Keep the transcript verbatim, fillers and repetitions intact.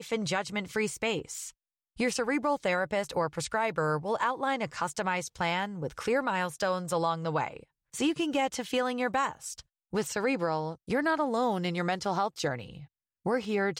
and judgment-free space. Your Cerebral therapist or prescriber will outline a customized plan with clear milestones along the way, so you can get to feeling your best. With Cerebral, you're not alone in your mental health journey. We're here